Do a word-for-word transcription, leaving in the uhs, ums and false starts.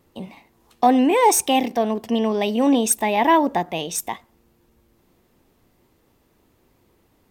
On myös kertonut minulle junista ja rautateistä.